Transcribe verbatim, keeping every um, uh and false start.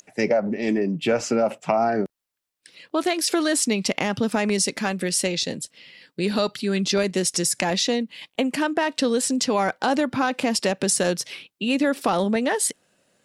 I think I'm in in just enough time. Well, thanks for listening to Amplify Music Conversations. We hope you enjoyed this discussion and come back to listen to our other podcast episodes, either following us